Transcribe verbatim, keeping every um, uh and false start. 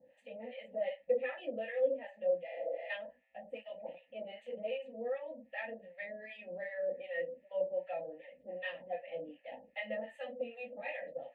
statement is that the county literally has no debt, not a single penny. And in today's world, that is very rare in a local government to not have any debt. And that's something we pride ourselves